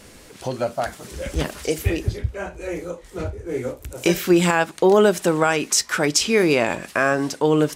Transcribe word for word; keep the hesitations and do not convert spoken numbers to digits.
pull that back. Yeah, if we there you go. There you go. If we have all of the right criteria and all of